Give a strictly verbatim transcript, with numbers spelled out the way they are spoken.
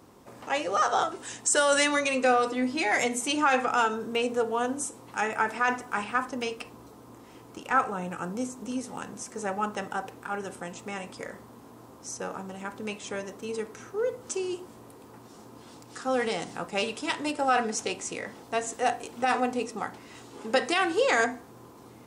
I love them. So then we're going to go through here and see how I've um, made the ones. I, I've had, I have to make the outline on this, these ones because I want them up out of the French manicure. So I'm going to have to make sure that these are pretty colored in. Okay, you can't make a lot of mistakes here. That's uh, that one takes more. But down here,